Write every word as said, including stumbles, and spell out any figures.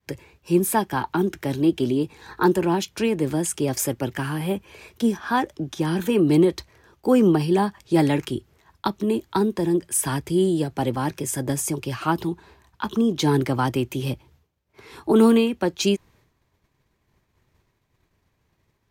हिंसा का अंत करने के लिए अंतर्राष्ट्रीय दिवस के अवसर पर कहा है कि हर ग्यारहवें मिनट कोई महिला या लड़की अपने अंतरंग साथी या परिवार के सदस्यों के हाथों अपनी जान गंवा देती है। उन्होंने पच्चीस